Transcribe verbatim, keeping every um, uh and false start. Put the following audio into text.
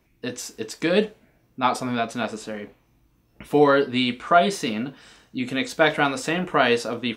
It's, it's good, not something that's necessary. For the pricing, you can expect around the same price of the